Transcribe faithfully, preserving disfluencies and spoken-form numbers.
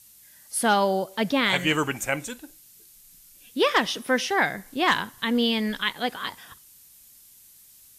So again, have you ever been tempted? Yeah, for sure. Yeah. I mean, I like I,